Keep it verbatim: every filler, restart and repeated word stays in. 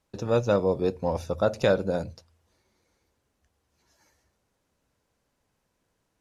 و ضوابط موافقت کردند.